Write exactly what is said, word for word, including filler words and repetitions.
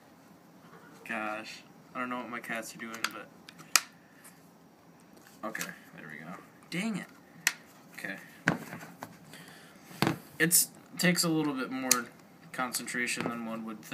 Gosh, I don't know what my cats are doing, but... Okay, there we go. Dang it. Okay. It takes a little bit more concentration than one would think.